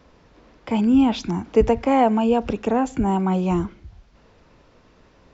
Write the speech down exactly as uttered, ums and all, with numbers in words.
конечно ты такая моя прекрасная моя